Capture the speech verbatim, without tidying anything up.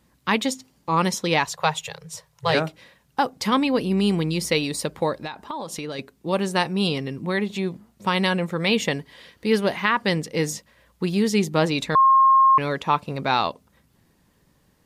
I just honestly ask questions. Like, yeah. oh, tell me what you mean when you say you support that policy. Like, what does that mean? And where did you find out information? Because what happens is we use these buzzy terms when we're talking about